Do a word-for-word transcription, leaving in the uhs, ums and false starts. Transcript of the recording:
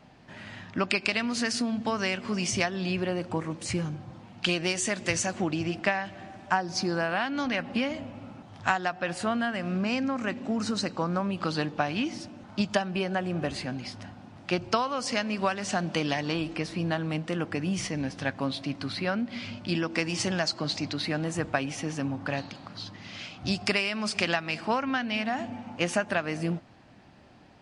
Lo que queremos es un poder judicial libre de corrupción, que dé certeza jurídica al ciudadano de a pie, a la persona de menos recursos económicos del país y también al inversionista. Que todos sean iguales ante la ley, que es finalmente lo que dice nuestra Constitución y lo que dicen las constituciones de países democráticos. Y creemos que la mejor manera es a través de un